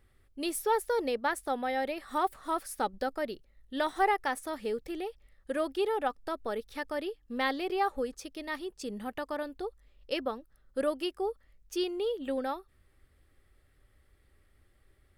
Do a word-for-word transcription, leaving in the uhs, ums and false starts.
ନିଃଶ୍ୱାସ ନେବା ସମୟରେ ହଫ୍ ହଫ୍ ଶବ୍ଦ କରି ଲହରା କାଶ ହେଉଥିଲେ, ରୋଗୀର ରକ୍ତ ପରୀକ୍ଷା କରି ମ୍ୟାଲେରିଆ ହୋଇଛି କି ନାହିଁ ଚିହ୍ନଟ କରନ୍ତୁ ଏବଂ ରୋଗୀକୁ ଚିନି, ଲୁଣ